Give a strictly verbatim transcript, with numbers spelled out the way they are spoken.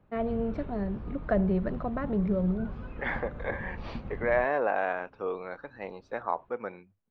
A, nhưng chắc là lúc cần thì vẫn combat bình thường, đúng không? Thực ra á là thường là khách hàng sẽ họp với mình